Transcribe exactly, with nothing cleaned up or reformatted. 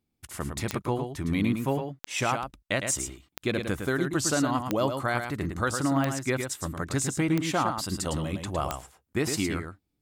From typical to meaningful, shop Etsy. Get up to thirty percent off well-crafted and personalized gifts from participating shops until May twelfth. This year,